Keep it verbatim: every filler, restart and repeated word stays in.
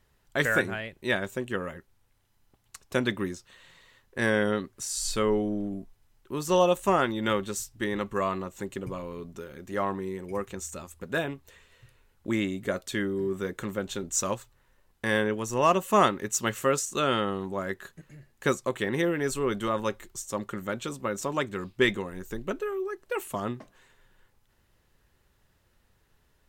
I Fahrenheit. think. Yeah, I think you're right. ten degrees. Um, so it was a lot of fun, you know, just being abroad, not thinking about the, the army and work and stuff. But then we got to the convention itself, and it was a lot of fun. It's my first, uh, like, because, okay, and here in Israel we do have, like, some conventions, but it's not like they're big or anything, but they're, like, they're fun.